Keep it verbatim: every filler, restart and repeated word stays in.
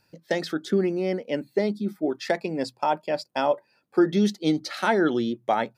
Thanks for tuning in, and thank you for checking this podcast out, produced entirely by